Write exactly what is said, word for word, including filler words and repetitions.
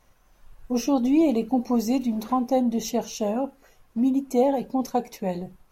Aujourd'hui, elle est composée d'une trentaine de chercheurs, militaires et contractuels.